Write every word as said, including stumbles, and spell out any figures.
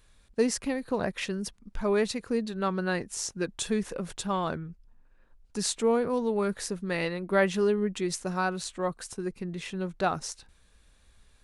These chemical actions poetically denominates the tooth of time. Destroy all the works of man and gradually reduce the hardest rocks to the condition of dust.